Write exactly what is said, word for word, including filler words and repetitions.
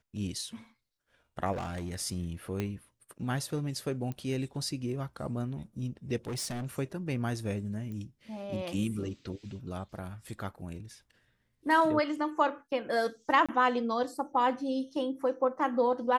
Isso, pra lá. E assim, foi. Mas pelo menos foi bom que ele conseguiu acabando. E depois Sam foi também mais velho, né? E, e É, Gimli e sim. tudo lá pra ficar com eles. Não, Deu. eles não foram, porque para Valinor só pode ir quem foi portador do